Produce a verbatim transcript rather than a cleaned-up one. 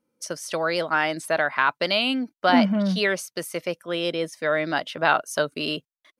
of storylines that are happening. But mm-hmm. here specifically, it is very much about Sophie